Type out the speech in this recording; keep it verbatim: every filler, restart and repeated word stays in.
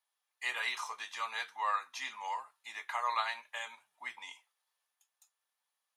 Era hijo de John Edward Gilmore y de Caroline M. Whitney.